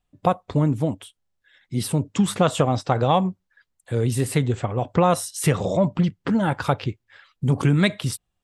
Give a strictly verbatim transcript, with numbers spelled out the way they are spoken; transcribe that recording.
pas de point de vente. Ils sont tous là sur Instagram, euh, ils essayent de faire leur place, c'est rempli plein à craquer. Donc le mec qui